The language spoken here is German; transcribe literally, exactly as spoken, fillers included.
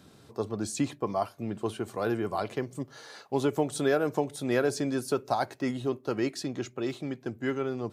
dass wir das sichtbar machen, mit was für Freude wir Wahlkämpfen. Unsere Funktionärinnen und Funktionäre sind jetzt ja tagtäglich unterwegs in Gesprächen mit den Bürgerinnen und